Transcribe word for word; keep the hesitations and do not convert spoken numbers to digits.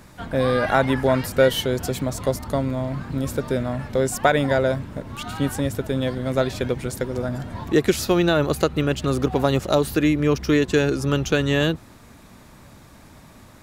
Adi Błąd też coś ma z kostką, no niestety no, to jest sparring, ale przeciwnicy niestety nie wywiązali się dobrze z tego zadania. Jak już wspominałem, ostatni mecz na zgrupowaniu w Austrii, Miłosz, czujecie zmęczenie?